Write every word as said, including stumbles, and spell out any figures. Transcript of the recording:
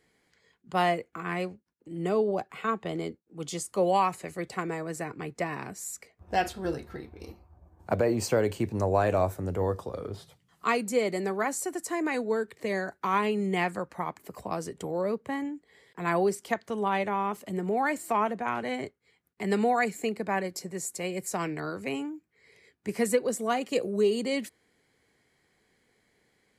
but I know what happened. It would just go off every time I was at my desk. That's really creepy. I bet you started keeping the light off and the door closed. I did. And the rest of the time I worked there, I never propped the closet door open. And I always kept the light off. And the more I thought about it, and the more I think about it to this day, it's unnerving. Because it was like it waited.